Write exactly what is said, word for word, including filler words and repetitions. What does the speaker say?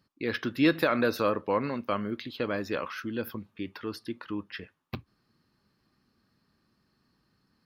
Er studierte an der Sorbonne und war möglicherweise auch Schüler von Petrus de Cruce.